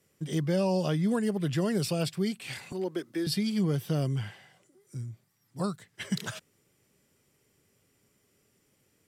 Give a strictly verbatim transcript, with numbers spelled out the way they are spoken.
Abel, uh, you weren't able to join us last week. A little bit busy with um, work.